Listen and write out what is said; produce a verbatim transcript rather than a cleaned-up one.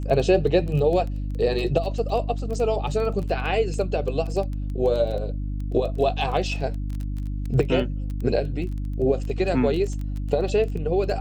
انا شايف بجد ان هو يعني ده ابسط اه ابسط مثلا، عشان انا كنت عايز استمتع باللحظه و... و... واعيشها بجد من قلبي وافتكرها م. كويس. فانا شايف ان هو ده